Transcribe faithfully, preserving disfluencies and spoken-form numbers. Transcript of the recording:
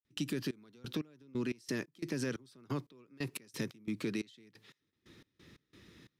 kikötő magyar tulajdonú része kétezer-huszonhattól megkezdheti működését.